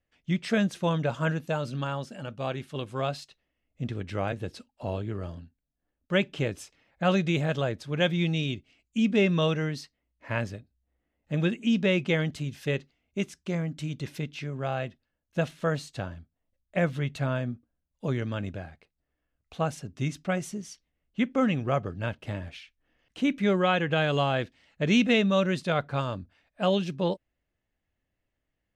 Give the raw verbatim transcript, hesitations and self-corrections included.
You transformed one hundred thousand miles and a body full of rust into a drive that's all your own. Brake kits, L E D headlights, whatever you need, eBay Motors has it. And with eBay Guaranteed Fit, it's guaranteed to fit your ride the first time, every time, or your money back. Plus, at these prices, you're burning rubber, not cash. Keep your ride or die alive at ebay motors dot com. Eligible